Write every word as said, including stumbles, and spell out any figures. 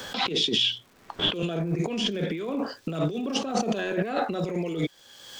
άσκησης των αρνητικών συνεπειών να μπουν μπροστά αυτά τα έργα, να δρομολογήσουν